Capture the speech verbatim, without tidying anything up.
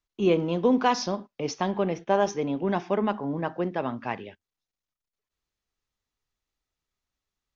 y en ningún caso están conectadas de ninguna forma con una cuenta bancaria.